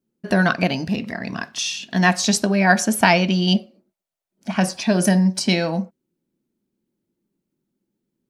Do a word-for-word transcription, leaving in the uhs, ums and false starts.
they're not getting paid very much. And that's just the way our society has chosen to